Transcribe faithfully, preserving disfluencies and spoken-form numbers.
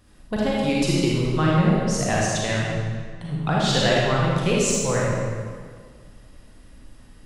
"What have you to do with my nose?" asked Jim. "And why should I want a case for it?"